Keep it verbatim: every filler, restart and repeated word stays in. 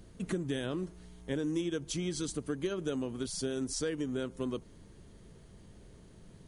condemned and in need of Jesus to forgive them of their sins, saving them from the